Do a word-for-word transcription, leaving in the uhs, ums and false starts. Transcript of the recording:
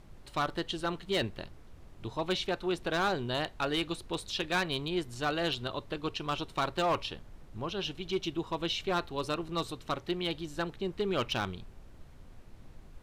otwarte czy zamknięte. Duchowe światło jest realne, ale jego spostrzeganie nie jest zależne od tego, czy masz otwarte oczy. Możesz widzieć duchowe światło zarówno z otwartymi, jak i z zamkniętymi oczami.